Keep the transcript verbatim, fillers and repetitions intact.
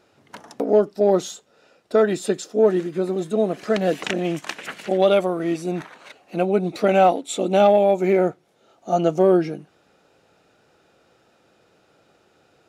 Workforce thirty-six forty because it was doing a printhead cleaning for whatever reason, and it wouldn't print out. So now we're over here on the version.